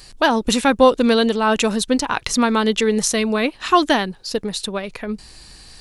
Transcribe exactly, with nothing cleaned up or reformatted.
"Well, but if I bought the mill and allowed your husband to act as my manager in the same way, how then?" said Mister Wakem.